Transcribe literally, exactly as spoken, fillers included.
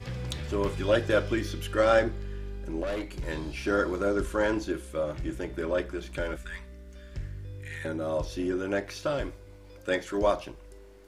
So if you like that, please subscribe and like and share it with other friends if uh, you think they like this kind of thing. And I'll see you the next time. Thanks for watching.